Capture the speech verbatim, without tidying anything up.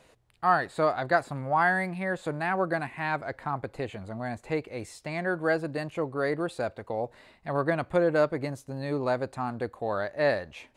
All right, so I've got some wiring here. So now we're going to have a competition. So I'm going to take a standard residential grade receptacle and we're going to put it up against the new Leviton Decora Edge.